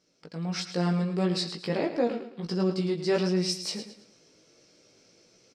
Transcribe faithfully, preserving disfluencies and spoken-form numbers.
Потому что Минбель все-таки рэпер. Вот эта вот ее дерзость